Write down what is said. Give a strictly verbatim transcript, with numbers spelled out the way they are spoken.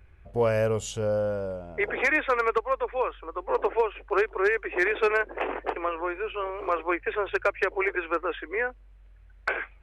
από αέρος... Ε... Επιχειρήσανε με το πρώτο φως. Με το πρώτο φως πρωί-πρωί επιχειρήσανε και μας βοηθήσαν, μας βοηθήσαν σε κάποια πολύ δυσβερτά σημεία.